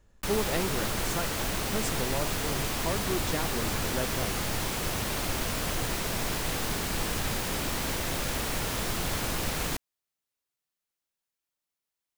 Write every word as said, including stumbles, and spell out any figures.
Full of anger and excitement, Percival launched one of his hardwood javelins at the red knight.